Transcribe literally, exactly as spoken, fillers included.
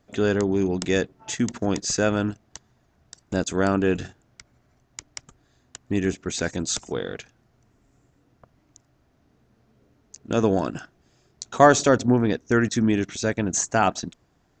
calculator, we will get two point seven. That's rounded meters per second squared. Another one. The car starts moving at thirty-two meters per second and stops in